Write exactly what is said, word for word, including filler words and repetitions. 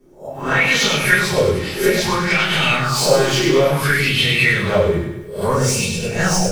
It's on Facebook, facebook dot com slash U L Free Take Care. Ring the bell.